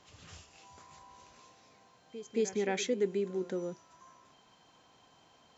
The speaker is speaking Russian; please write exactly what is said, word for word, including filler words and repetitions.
песни рашида бейбутова.